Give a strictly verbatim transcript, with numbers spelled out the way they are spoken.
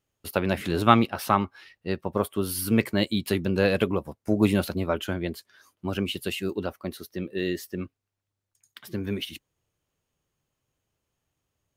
zostawię na chwilę z wami, a sam po prostu zmyknę i coś będę regulował. Pół godziny ostatnio walczyłem, więc może mi się coś uda w końcu z tym, z tym, z tym wymyślić.